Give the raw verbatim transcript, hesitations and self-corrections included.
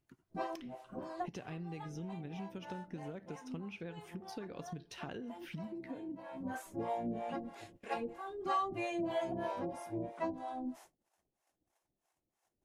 Hätte einem der gesunde Menschenverstand gesagt, dass tonnenschwere Flugzeuge aus Metall fliegen können?